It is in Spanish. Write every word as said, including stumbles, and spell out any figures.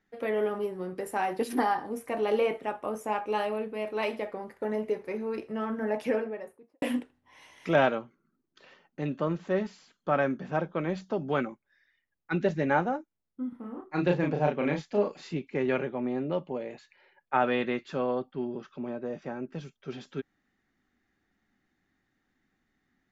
pero lo mismo, empezaba yo a buscar la letra, pausarla, devolverla y ya como que con el tiempo dijo, "Uy, no, no la quiero volver a escuchar". Claro. Entonces, para empezar con esto, bueno, antes de nada, Ujú. antes de empezar con esto, sí que yo recomiendo, pues, haber hecho tus, como ya te decía antes, tus estudios